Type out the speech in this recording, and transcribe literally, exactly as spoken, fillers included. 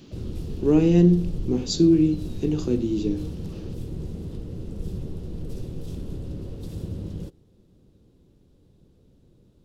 Ryan, Mahsuri and Khadija.